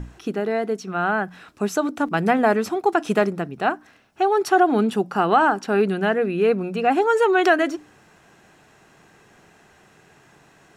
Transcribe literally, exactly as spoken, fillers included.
기다려야 되지만 벌써부터 만날 날을 손꼽아 기다린답니다. 행운처럼 온 조카와 저희 누나를 위해 뭉디가 행운 선물 전해주...